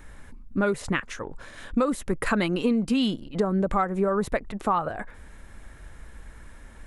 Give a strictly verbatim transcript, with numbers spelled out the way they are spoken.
Most natural. Most becoming, indeed, on the part of your respected father.